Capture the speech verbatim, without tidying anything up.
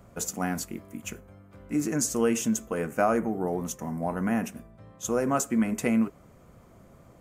just a landscape feature. These installations play a valuable role in stormwater management, so they must be maintained with